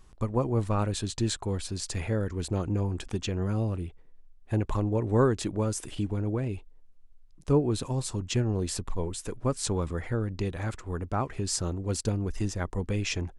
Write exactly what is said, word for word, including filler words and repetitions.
But what were Varus's discourses to Herod was not known to the generality, and upon what words it was that he went away. Though it was also generally supposed that whatsoever Herod did afterward about his son was done with his approbation,